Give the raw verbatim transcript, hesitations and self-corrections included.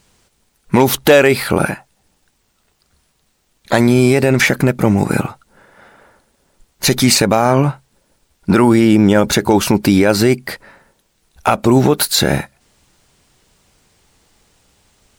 Mluvte rychle. Ani jeden však nepromluvil. Třetí se bál, druhý měl překousnutý jazyk a průvodce